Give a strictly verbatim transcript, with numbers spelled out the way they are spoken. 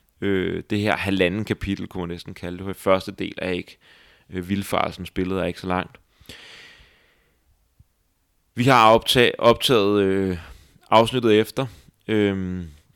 øh, det her halvanden kapitel, kunne man næsten kalde det. For første del er ikke øh, vildfarelsen, spillet er ikke så langt. Vi har optaget, optaget øh, afsnittet efter, øh,